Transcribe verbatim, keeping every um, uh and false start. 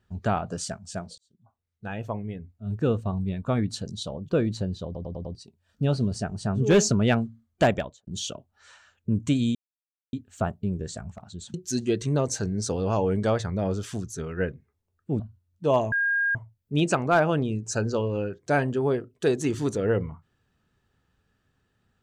很大的想象是什么？哪一方面？嗯，各方面。关于成熟，对于成熟都都都都行。你有什么想象？你觉得什么样代表成熟？你第一反应的想法是什么？直觉听到成熟的话，我应该会想到的是负责任。负对啊，你长大以后，你成熟了，当然就会对自己负责任嘛。